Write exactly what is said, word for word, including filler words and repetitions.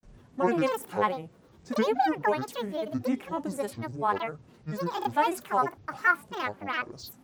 My name is Patty. Today we are going to review the decomposition of water using a device called a Hoffman apparatus.